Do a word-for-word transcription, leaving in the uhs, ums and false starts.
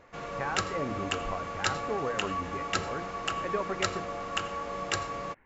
and Google Podcasts or wherever you get yours. And don't forget to